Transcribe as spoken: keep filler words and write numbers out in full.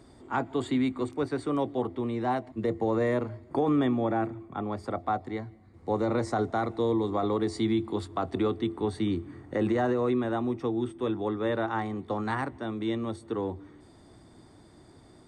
Actos cívicos, pues es una oportunidad de poder conmemorar a nuestra patria, poder resaltar todos los valores cívicos, patrióticos, y el día de hoy me da mucho gusto el volver a entonar también nuestro